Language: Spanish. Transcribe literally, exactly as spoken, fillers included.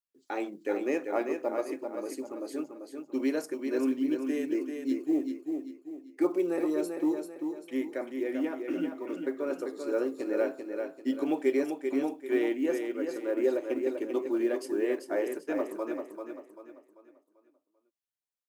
a Internet, a algo tan básico como esa información, tuvieras que tener un límite de I Q. ¿Qué opinarías tú que cambiaría con respecto a nuestra sociedad en general? ¿Y cómo, querías, cómo creerías que reaccionaría la gente que no pudiera acceder a este tema?